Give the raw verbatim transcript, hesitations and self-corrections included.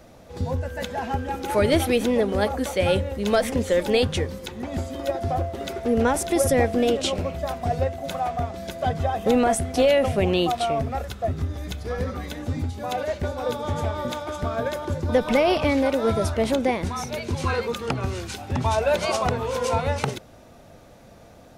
For this reason, the Moleku say, we must conserve nature. We must preserve nature. We must care for nature. The play ended with a special dance.